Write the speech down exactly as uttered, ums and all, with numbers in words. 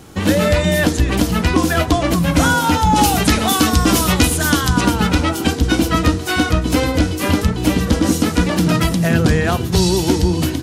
Verde do meu mundo cor-de-rosa. Ela é a flor